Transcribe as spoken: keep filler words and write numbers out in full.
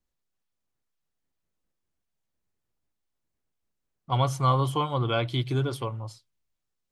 Ama sınavda sormadı. Belki ikide de sormaz.